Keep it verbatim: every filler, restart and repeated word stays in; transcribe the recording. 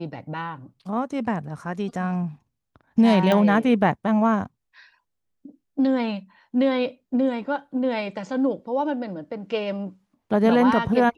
ตีแบดบ้างอ๋อตีแบดเหรอคะดีจังเหใช่นื่อยเร็วนะตีแบดแป้งว่าเหนื่อยเหนื่อยเหนื่อยก็เหนื่อยแต่สนุกเพราะว่ามันเป็นเหมือนเป็นเกมเราจะเล่นแบบว่าเกมกับเพื่อน